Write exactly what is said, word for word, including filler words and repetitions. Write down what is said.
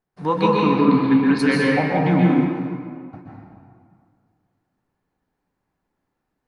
Working closely with President Ovidiu